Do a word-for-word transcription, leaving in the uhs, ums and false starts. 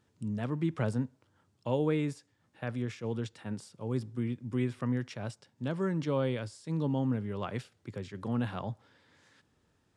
Never be present. Always have your shoulders tense. Always breathe, breathe from your chest. Never enjoy a single moment of your life because you're going to hell.